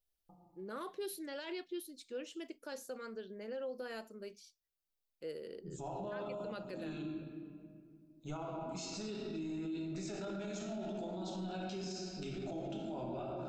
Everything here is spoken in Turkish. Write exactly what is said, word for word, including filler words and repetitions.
Ne yapıyorsun? Neler yapıyorsun? Hiç görüşmedik kaç zamandır. Neler oldu hayatında hiç? Ee, Merak ettim Valla hakikaten. ya işte e, liseden mezun olduk. Ondan sonra herkes gibi koptuk valla.